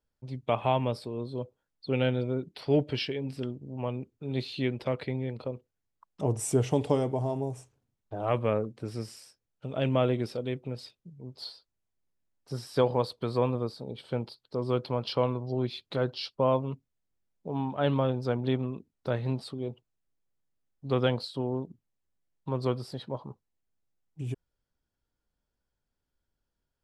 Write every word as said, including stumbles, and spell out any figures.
die Bahamas oder so. So in eine tropische Insel, wo man nicht jeden Tag hingehen kann. Aber das ist ja schon teuer, Bahamas. Ja, aber das ist ein einmaliges Erlebnis. Und das ist ja auch was Besonderes. Und ich finde, da sollte man schauen, ruhig Geld sparen, um einmal in seinem Leben dahin zu gehen. Da denkst du, man sollte es nicht machen?